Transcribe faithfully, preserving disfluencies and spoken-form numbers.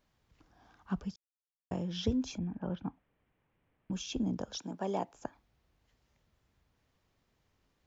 а почему такая женщина должна, мужчины должны валяться?